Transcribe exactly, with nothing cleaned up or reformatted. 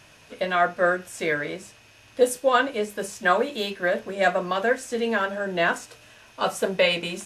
in our bird series. This one is the snowy egret. We have a mother sitting on her nest of some babies.